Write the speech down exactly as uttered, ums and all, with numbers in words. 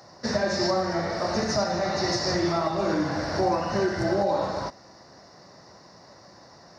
Those who are wearing, I did say H S B Marlou or a Cooper Ward.